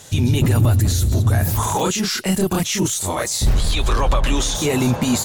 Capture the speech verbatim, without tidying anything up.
и мегаватты звука. Хочешь это почувствовать? Европа Плюс и Олимпийский